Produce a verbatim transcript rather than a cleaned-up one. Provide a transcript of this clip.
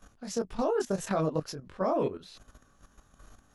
I suppose that's how it looks in prose.